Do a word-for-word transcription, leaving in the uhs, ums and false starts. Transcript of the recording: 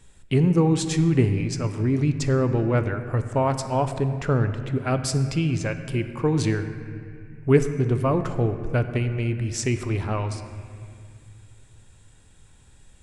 In those two days of really terrible weather, our thoughts often turned to absentees at Cape Crozier, with the devout hope that they may be safely housed.